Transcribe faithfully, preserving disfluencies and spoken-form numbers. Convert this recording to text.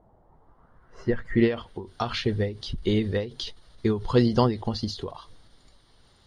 Circulaire aux archevêques et évêques et aux présidents des consistoires.